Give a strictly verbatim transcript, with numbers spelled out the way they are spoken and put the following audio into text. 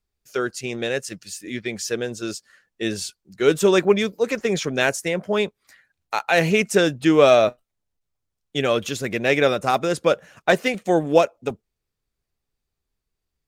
thirteen minutes if you think Simmons is is good. So like when you look at things from that standpoint, I, I hate to do a, you know, just like a negative on the top of this, but I think for what the